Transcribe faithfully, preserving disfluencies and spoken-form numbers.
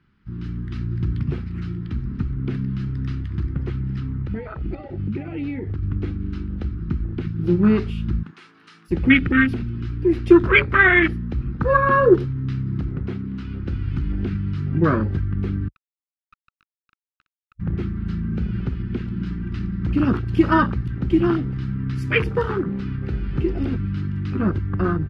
Hurry up, go! Get out of here! The witch! The creepers! There's two creepers! Woo! Bro. Get up! Get up! Get up! Spacebar! Get up! Get up! Um...